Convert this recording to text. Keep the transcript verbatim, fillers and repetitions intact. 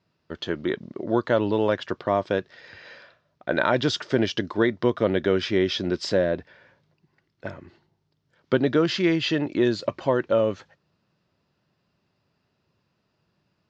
or to be, work out a little extra profit. And I just finished a great book on negotiation that said, um, but negotiation is a part of